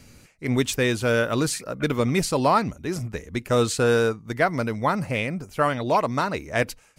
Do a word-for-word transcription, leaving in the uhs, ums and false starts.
in which there's a, a, list, a bit of a misalignment, isn't there? Because uh, the government, in one hand, throwing a lot of money at